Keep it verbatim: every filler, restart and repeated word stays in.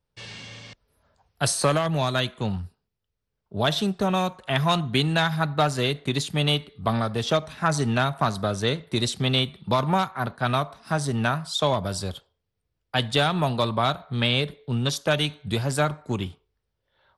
আসসালামু আলাইকুম। ৱাশ্বিংটনত এখন বিন্না সাত বাজে ত্ৰিশ মিনিট, বাংলাদেশত হাজিন্না পাঁচ বাজে ত্ৰিশ মিনিট, বর্মা আরকানত হাজিন্না ছয়া বাজের। আজ্জা মঙ্গলবার মের উনিশ তারিখ দুই হাজার কুড়ি।